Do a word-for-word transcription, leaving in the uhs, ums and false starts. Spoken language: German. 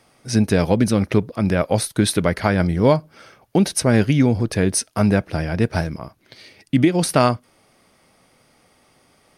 sind der Robinson Club an der Ostküste bei Caya Mayor und zwei Rio Hotels an der Playa de Palma. Iberostar